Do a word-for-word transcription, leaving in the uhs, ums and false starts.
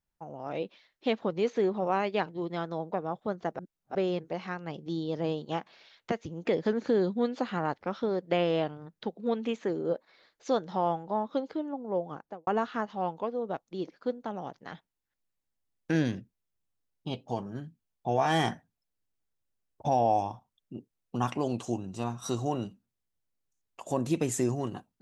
อ๋อเหตุผลที่ซื้อเพราะว่าอยากดูแนวโน้มก่อนว่าควรจะแบบเบนไปทางไหนดีอะไรอย่างเงี้ยแต่สิ่งที่เกิดขึ้นคือหุ้นสหรัฐก็คือแดงทุกหุ้นที่ซื้อส่วนทองก็ขึ้นขึ้นลงลงอ่ะแต่ว่าราคาทองก็ดูแบบดีดขึ้นตลอดนะอืมเหตุผลเพราะว่าพอนักลงทุนใช่ไหมคือหุ้นคนที่ไปซื้อหุ้นอ่ะ